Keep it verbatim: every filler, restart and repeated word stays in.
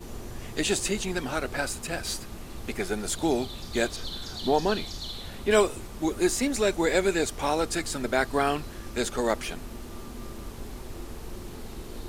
It's just teaching them how to pass the test, because then the school gets more money. You know, it seems like wherever there's politics in the background, there's corruption.